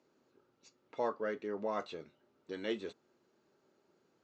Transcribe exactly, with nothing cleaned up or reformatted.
park right there watching. Then they just